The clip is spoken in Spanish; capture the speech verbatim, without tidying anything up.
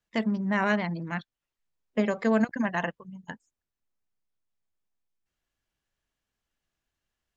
terminaba de animar, pero qué bueno que me la recomiendas.